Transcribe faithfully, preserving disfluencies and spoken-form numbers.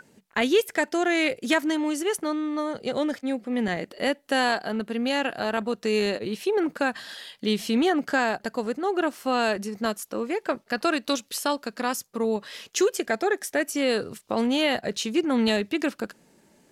А есть, которые явно ему известны, но он их не упоминает. Это, например, работы Ефименко или Ефименко, такого этнографа девятнадцатого века, который тоже писал как раз про чути, который, кстати, вполне очевидно, у меня эпиграф как